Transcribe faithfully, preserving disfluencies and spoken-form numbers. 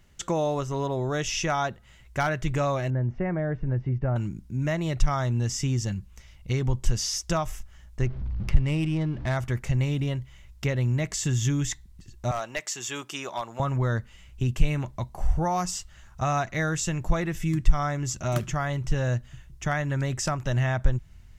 goal was a little wrist shot, got it to go, and then Sam Ersson, as he's done many a time this season, able to stuff the Canadian after Canadian, getting Nick Suzuki, uh, Nick Suzuki on one where he came across uh, Ersson quite a few times, uh, trying to trying to make something happen.